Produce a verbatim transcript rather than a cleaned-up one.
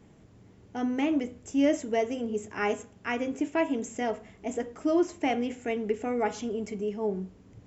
a man with tears welling in his eyes identified himself as a close family friend before rushing into the home